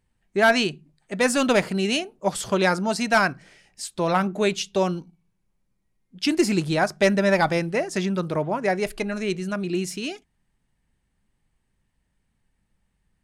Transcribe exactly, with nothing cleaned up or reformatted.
Δηλαδή, παίζονταν το παιχνίδι, ο σχολιασμός ήταν στο language των της ηλικίας, πέντε με δεκαπέντε, σε εκείνον τον τρόπο, δηλαδή έφτιανε ο διαιτητής να μιλήσει